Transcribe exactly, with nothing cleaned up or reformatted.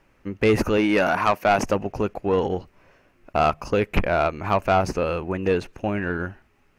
basically uh, how fast double click will uh, click, um, how fast the Windows pointer